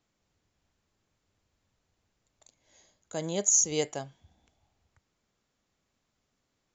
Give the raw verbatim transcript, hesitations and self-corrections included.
конец света